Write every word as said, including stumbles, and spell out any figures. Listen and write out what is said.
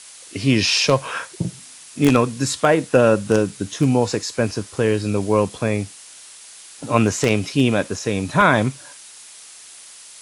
he's show, you know, despite the, the, the two most expensive players in the world playing on the same team at the same time,